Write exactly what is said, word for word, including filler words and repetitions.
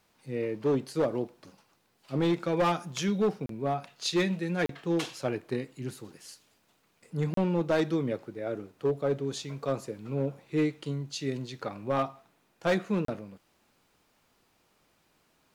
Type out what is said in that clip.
えー、ドイツはろっぷん、アメリカはじゅうごふんは遅延でないとされているそうです。日本の大動脈である東海道新幹線の平均遅延時間は台風などの